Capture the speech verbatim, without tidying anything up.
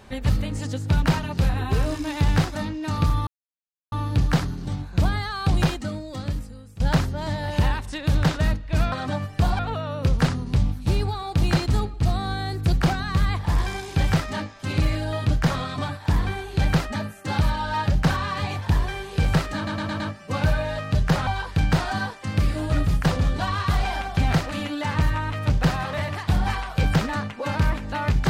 The things just come out of we'll never know. Why are we the ones who suffer? Have to let go. He won't be the one to cry. Let's not kill the karma. Let's not start a fight. It's not worth the draw. A beautiful lie. Can't we laugh about it? It's not worth our time.